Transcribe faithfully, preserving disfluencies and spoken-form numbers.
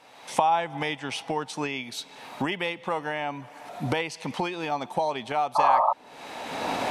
Five major sports leagues, rebate program based completely on the Quality Jobs Act.